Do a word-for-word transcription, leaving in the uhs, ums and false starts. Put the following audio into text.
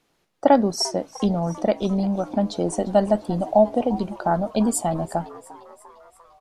Tradusse inoltre in lingua francese dal latino opere di Lucano e di Seneca.